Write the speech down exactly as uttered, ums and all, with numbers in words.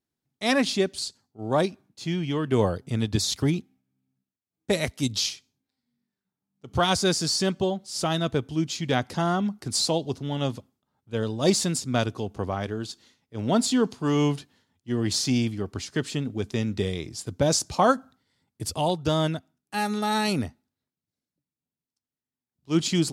And it ships right to your door in a discreet package. The process is simple. Sign up at blue chew dot com, consult with one of their licensed medical providers, and once you're approved, you'll receive your prescription within days. The best part? It's all done online. Blue Chew's